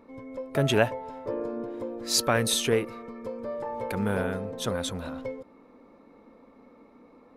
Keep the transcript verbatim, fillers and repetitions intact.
跟住咧 ，spine straight， 咁樣鬆下鬆下。